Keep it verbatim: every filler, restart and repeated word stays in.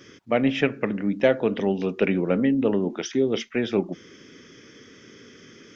Va néixer per lluitar contra el deteriorament de l'educació després del comunisme.